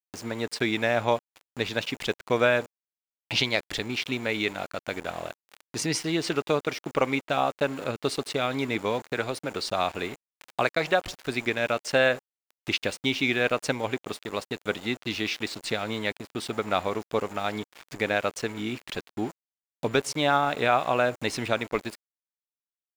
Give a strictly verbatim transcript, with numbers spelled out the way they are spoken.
jsme něco jiného než naši předkové, že nějak přemýšlíme jinak a tak dále. Myslím si, že se do toho trošku promítá ten, to sociální nivo, kterého jsme dosáhli, ale každá předchozí generace, ty šťastnější generace mohly prostě vlastně tvrdit, že šli sociálně nějakým způsobem nahoru v porovnání s generacemi jejich předků. Obecně já, já ale nejsem žádný politický